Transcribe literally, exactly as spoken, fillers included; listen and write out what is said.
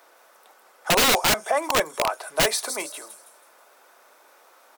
Hello, I'm Penguin Bot. Nice to meet you.